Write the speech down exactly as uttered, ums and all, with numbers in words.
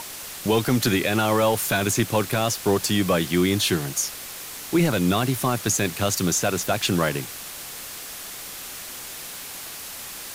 Welcome to the N R L Fantasy Podcast brought to you by U E Insurance. We have a ninety-five percent customer satisfaction rating.